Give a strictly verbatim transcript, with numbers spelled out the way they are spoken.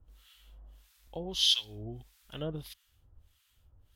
Also, another